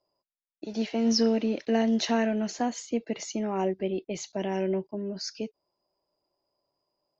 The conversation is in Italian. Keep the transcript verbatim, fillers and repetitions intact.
I difensori lanciarono sassi e persino alberi, e spararono con moschetti.